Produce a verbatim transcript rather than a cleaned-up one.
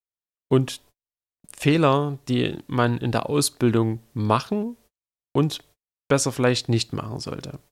Und Fehler, die man in der Ausbildung machen und besser vielleicht nicht machen sollte.